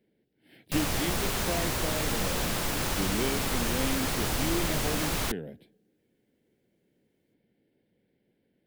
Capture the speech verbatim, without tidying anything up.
Through Jesus Christ our Lord, who lives and reigns with you in the Holy Spirit,